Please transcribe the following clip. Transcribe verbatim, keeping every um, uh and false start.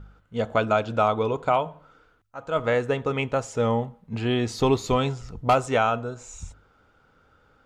e a qualidade da água local através da implementação de soluções baseadas